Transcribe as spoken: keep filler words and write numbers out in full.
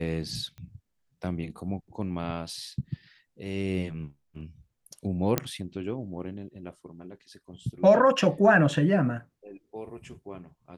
es también como con más eh, humor, siento yo, humor en, el- en la forma en la que se construye Porro chocuano se llama. el porro chocuano.